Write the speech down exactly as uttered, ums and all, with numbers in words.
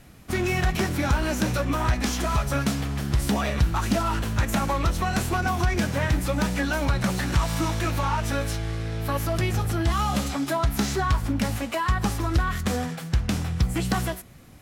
Denn jeder kennt, wir alle sind dort mal gestartet. Zwei, ach ja, eins, aber manchmal ist man auch eingepennt und hat gelangweilt auf den Aufzug gewartet. War sowieso zu laut, um dort zu schlafen, ganz egal was man machte. Sich was